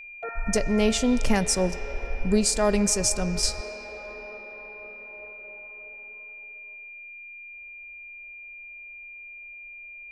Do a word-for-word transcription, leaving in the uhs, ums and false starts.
Detonation cancelled. Restarting systems.